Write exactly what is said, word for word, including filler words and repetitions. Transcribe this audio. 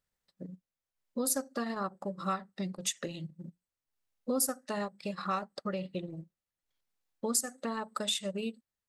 हो सकता है आपको हाथ में कुछ पेन हो हो सकता है आपके हाथ थोड़े हिले, हो सकता है आपका शरीर